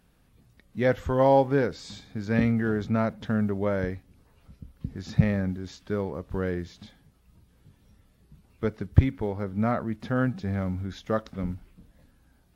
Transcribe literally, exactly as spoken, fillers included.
Yet for all this, his anger is not turned away. His hand is still upraised. But the people have not returned to him who struck them.